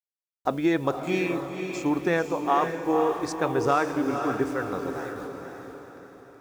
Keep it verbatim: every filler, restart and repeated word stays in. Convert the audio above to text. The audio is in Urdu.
اب یہ مکی صورتیں ہیں تو آپ کو اس کا مزاج بھی بالکل ڈفرینٹ نظر آئے گا.